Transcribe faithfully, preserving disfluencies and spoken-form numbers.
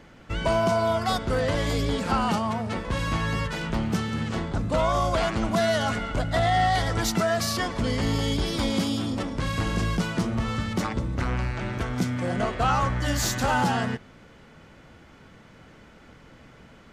About this time